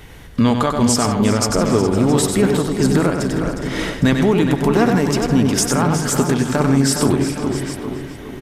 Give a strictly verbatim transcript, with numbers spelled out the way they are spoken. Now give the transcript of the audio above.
Но, как он сам мне рассказывал, его успех тут избирательный. Наиболее популярны эти книги в странах с тоталитарной историей.